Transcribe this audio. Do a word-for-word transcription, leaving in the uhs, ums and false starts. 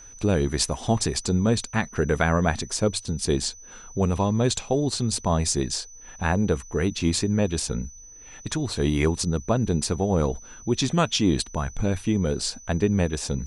Clove is the hottest and most acrid of aromatic substances, one of our most wholesome spices, and of great use in medicine. It also yields an abundance of oil, which is much used by perfumers and in medicine.